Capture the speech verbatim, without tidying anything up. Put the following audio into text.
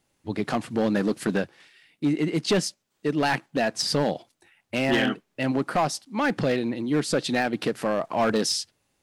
will get comfortable and they look for the, it, it just, it lacked that soul. And, yeah. and what crossed my plate, and, and you're such an advocate for our artists,